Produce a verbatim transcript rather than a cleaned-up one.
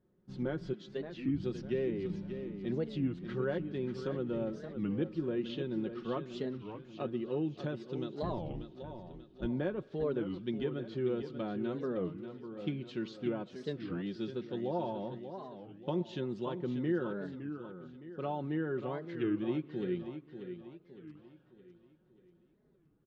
message that Jesus gave, in which he was correcting some of the manipulation and the corruption of the Old Testament law. A metaphor that has been given to us by a number of teachers throughout the centuries is that the law functions like a mirror, but all mirrors aren't created equally.